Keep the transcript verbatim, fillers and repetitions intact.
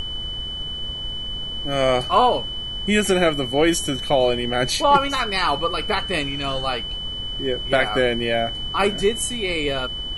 Uh, oh. He doesn't have the voice to call any matches. Well, I mean, not now, but like back then, you know, like... Yeah, back yeah. then, yeah. I did see a... Uh,